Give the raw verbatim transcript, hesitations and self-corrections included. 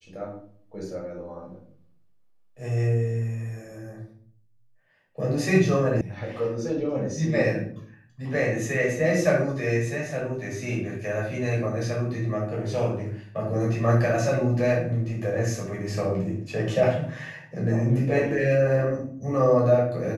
Città? Questa è la mia domanda. Ehm, quando sei giovane Eh, quando sei giovane sì. dipende, dipende se se hai salute se hai salute sì, perché alla fine quando hai salute ti mancano i soldi, ma quando ti manca la salute non ti interessa poi dei soldi, cioè è chiaro. Eh, No, beh, mi pare... dipende, ehm, uno da q ehm